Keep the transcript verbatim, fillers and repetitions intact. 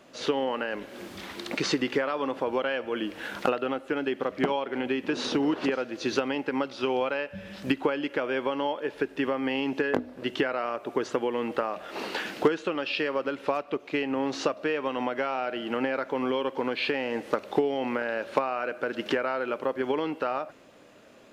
che si dichiaravano favorevoli alla donazione dei propri organi o dei tessuti era decisamente maggiore di quelli che avevano effettivamente dichiarato questa volontà. Questo nasceva dal fatto che non sapevano, magari non era con loro conoscenza, come fare per dichiarare la propria volontà